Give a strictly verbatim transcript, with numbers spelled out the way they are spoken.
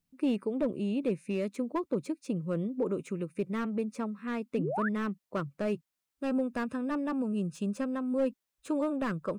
Kỳ cũng đồng ý để phía Trung Quốc tổ chức chỉnh huấn bộ đội chủ lực Việt Nam bên trong hai tỉnh Vân Nam, Quảng Tây. Ngày tám tháng năm năm một nghìn chín trăm năm mươi, Trung ương Đảng Cộng